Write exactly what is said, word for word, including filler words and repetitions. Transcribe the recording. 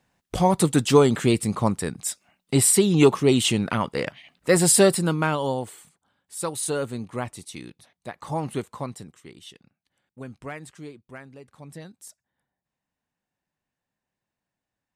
Part of the joy in creating content is seeing your creation out there. There's a certain amount of self-serving gratitude that comes with content creation. When brands create brand-led content,